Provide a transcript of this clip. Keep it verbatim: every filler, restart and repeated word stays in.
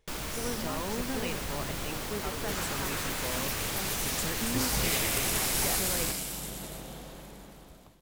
So relatable, I think, for so many people. Certainly. Yeah. So, like,